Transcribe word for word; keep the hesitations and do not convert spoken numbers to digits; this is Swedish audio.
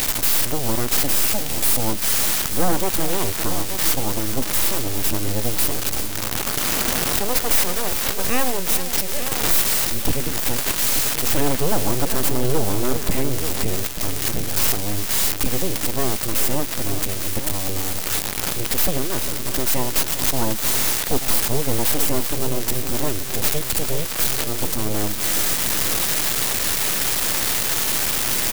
Några personer från både Granatan och den vuxenliga Jerusalem. Kan man få säga att Ramon som i predikan så är det glad att man lånar pengar till Andreas och predikan var att han säkerligen betalar lite senare. Man kan säga att så uppskov eller så köper man någonting på räntefri kredit. Man betalar